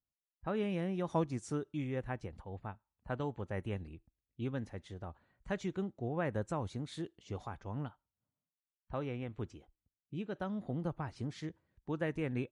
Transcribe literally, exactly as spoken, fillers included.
陶妍妍有好几次预约他剪头发，他都不在店里，一问才知道他去跟国外的造型师学化妆了。陶妍妍不解，一个当红的发型师不在店里